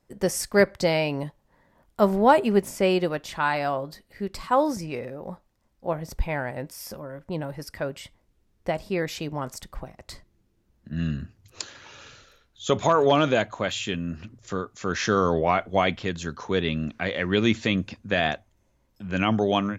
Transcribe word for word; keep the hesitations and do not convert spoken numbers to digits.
the scripting of what you would say to a child who tells you, or his parents, or, you know, his coach, that he or she wants to quit? Mm. So part one of that question, for, for sure, why, why kids are quitting, I, I really think that the number one